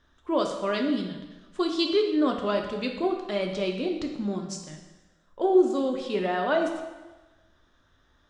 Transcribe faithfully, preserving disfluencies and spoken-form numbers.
cross for a minute, for he did not like to be called a gigantic monster, although he realized